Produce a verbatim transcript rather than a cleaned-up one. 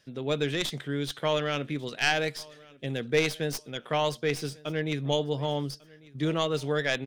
The weatherization crews crawling around in people's attics, in their basements, in their crawl spaces, underneath mobile homes, doing all this work. I